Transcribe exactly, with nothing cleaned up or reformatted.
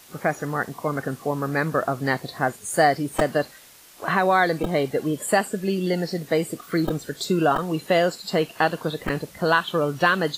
Professor Martin Cormacan, former member of NPHET, has said. He said that how Ireland behaved, that we excessively limited basic freedoms for too long. We failed to take adequate account of collateral damage